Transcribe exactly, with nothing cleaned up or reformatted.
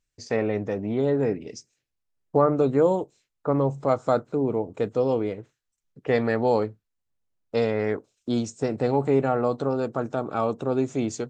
Excelente, diez de diez. Cuando yo, cuando fa- facturo que todo bien, que me voy, eh, y se- tengo que ir al otro departamento, a otro edificio,